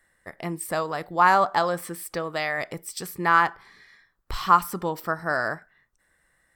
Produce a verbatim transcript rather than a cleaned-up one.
And so like while Ellis is still there, it's just not possible for her